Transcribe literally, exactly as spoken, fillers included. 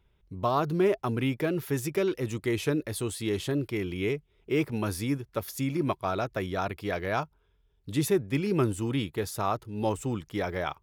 بعد میں American physical education ایسوسی ایشن کے لیے ایک مزید تفصیلی مقالہ تیار کیا گیا جسے دلی منظوری کے ساتھ موصول کیا گیا۔